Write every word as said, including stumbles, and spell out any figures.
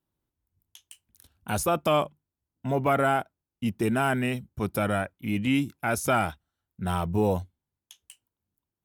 Asatọ mụbara ite naanị pụtara iri asaa na abụọ.